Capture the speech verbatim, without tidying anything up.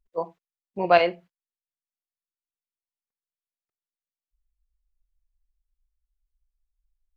तो मोबाइल।